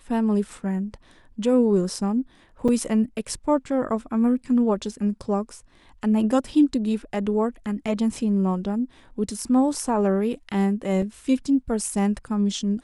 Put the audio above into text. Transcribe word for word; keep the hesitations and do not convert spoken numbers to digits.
family friend, Joe Wilson, who is an exporter of American watches and clocks, and I got him to give Edward an agency in London with a small salary and a fifteen percent commission